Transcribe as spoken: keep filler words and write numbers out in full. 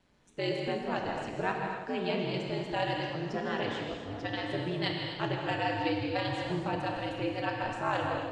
Sunteți pentru a te asigura că el este în stare de funcționare și că funcționează bine, a declarat J D Vance în fața presei de la Casa Albă.